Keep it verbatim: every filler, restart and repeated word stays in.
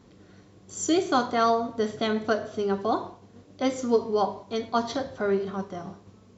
Swissotel The Stamford Singapore Eastwood Walk and Orchard Parade Hotel